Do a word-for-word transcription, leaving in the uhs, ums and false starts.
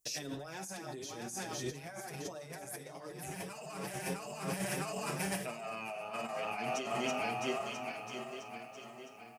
And last edition, you have to play as they are.